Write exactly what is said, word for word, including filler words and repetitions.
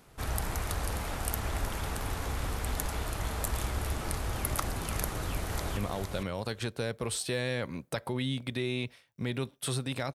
Tím autem, jo, takže to je prostě takový, kdy my, do, co se týká